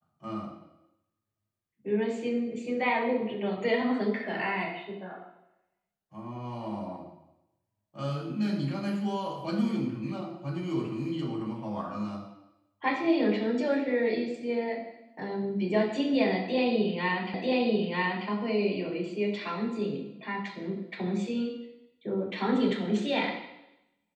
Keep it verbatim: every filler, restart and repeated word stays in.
嗯，比如说星星黛露这种，对，它们很可爱，是的。哦，呃，那你刚才说环球影城呢？环球影城有什么好玩儿的呢？它现在影城就是一些嗯比较经典的电影啊，它电影啊，它会有一些场景，它重重新就场景重现，